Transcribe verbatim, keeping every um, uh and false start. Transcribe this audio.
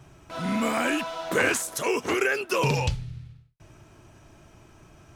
マイベストフレンド。